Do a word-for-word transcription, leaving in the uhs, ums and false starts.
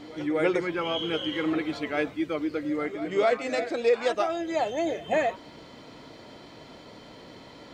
UIT में जब आपने अतिक्रमण की शिकायत की तो अभी तक यूआईटी ने यूआईटी ने एक्शन ले लिया था।